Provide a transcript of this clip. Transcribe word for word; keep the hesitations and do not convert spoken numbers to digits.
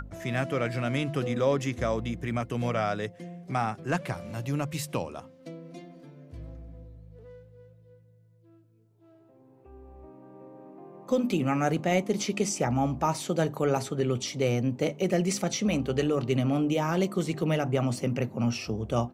Finato ragionamento di logica o di primato morale, ma la canna di una pistola. Continuano a ripeterci che siamo a un passo dal collasso dell'Occidente e dal disfacimento dell'ordine mondiale così come l'abbiamo sempre conosciuto.